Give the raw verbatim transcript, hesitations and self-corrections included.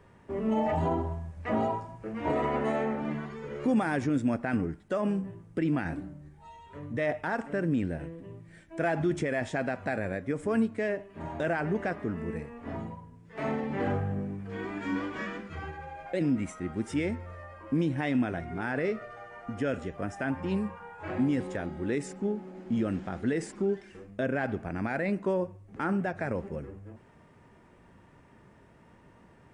Cum a ajuns motanul Tom primar, de Arthur Miller. Traducerea și adaptarea radiofonică Raluca Tulbure. În distribuție Mihai Mălai Mare, George Constantin, Mircea Albulescu, Ion Pavlescu, Radu Panamarenko, Anda Caropol.